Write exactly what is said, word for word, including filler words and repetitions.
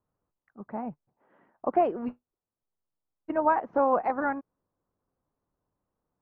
Okay. Okay. We, you know what? So everyone